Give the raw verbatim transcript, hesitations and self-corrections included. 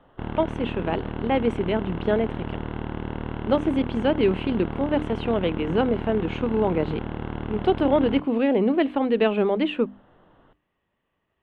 Pensée Cheval, l'abécédaire du bien-être équin. Dans ces épisodes et au fil de conversations avec des hommes et femmes de chevaux engagés, nous tenterons de découvrir les nouvelles formes d'hébergement des chevaux.